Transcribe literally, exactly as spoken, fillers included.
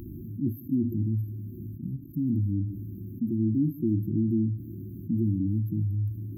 इसकी तरफ अच्छा नहीं, जल्दी से जल्दी जाना चाहिए।